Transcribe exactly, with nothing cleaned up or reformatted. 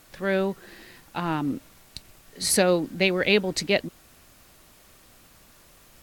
through. Um, so they were able to get